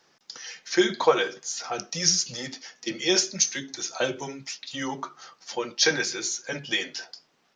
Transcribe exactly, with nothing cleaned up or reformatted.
Phil Collins hat dieses Lied dem ersten Stück des Albums "Duke" von Genesis entlehnt.